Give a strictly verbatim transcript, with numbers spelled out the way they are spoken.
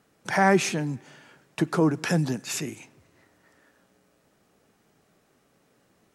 passion to codependency.